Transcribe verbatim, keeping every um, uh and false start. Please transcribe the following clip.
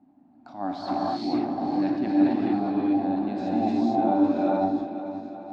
Карси, для тех, кто не смогут